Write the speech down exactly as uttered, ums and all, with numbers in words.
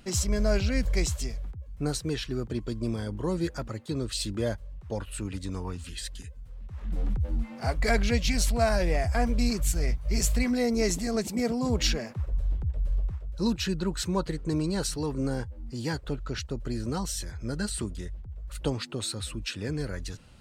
семена жидкости!» Насмешливо приподнимая брови, опрокинув в себя порцию ледяного виски. «А как же тщеславие, амбиции и стремление сделать мир лучше?» Лучший друг смотрит на меня, словно я только что признался на досуге в том, что сосу члены ради